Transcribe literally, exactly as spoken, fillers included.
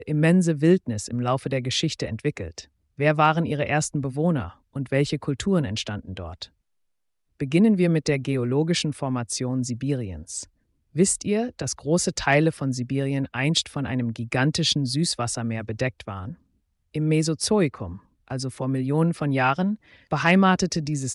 immense Wildnis im Laufe der Geschichte entwickelt? Wer waren ihre ersten Bewohner und welche Kulturen entstanden dort? Beginnen wir mit der geologischen Formation Sibiriens. Wisst ihr, dass große Teile von Sibirien einst von einem gigantischen Süßwassermeer bedeckt waren? Im Mesozoikum, also vor Millionen von Jahren, beheimatete dieses